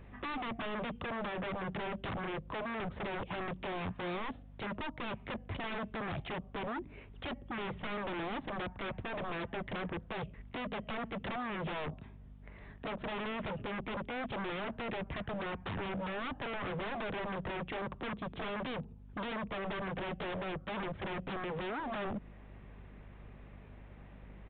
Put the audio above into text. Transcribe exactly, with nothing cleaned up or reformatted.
ដែលបានដឹកជញ្ជូនដោយមន្ត្រីធនាគារលោកស្រី Anika Weiss ចំពោះការគិតថ្លៃពីអ្នកជួបពិនជិតមួយសែនដុល្លារសម្រាប់ការធ្វើដំណើរទៅក្រៅប្រទេសគឺទៅកាន់ទីក្រុងញូវយ៉កលោកស្រីនេះសំពេញទាមទារចំណាយពីរដ្ឋាភិបាលថៃមកទៅលើអ្វីដែលរដ្ឋមន្ត្រីជាន់ខ្ពស់ជាច្រើនទៀតរួមទាំងរដ្ឋមន្ត្រីទៅដល់ប្រទេសលោកស្រីពីនេះវិញ